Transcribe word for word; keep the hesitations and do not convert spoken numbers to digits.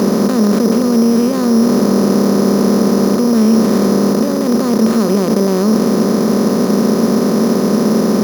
เสร็จที่วันนี้หรือยังรู้ไหมเรื่องนั้นกลายเป็นข่าวใหญ่ไปแล้ว